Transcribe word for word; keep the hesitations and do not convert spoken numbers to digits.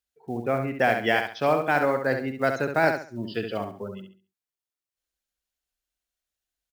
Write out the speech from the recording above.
کوتاهی در یخچال قرار دهید و سپس نوش‌جان کنید.